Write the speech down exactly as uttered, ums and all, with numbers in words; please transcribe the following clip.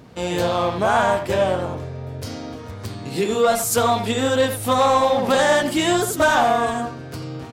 You're my girl. You are so beautiful when you smile.